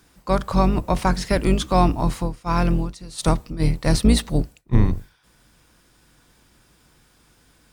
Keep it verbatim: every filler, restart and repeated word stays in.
godt komme og faktisk have et ønske om at få far eller mor til at stoppe med deres misbrug. Mm.